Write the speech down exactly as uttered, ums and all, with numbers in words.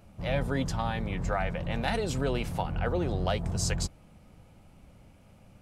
every time you drive it. And that is really fun. I really like the six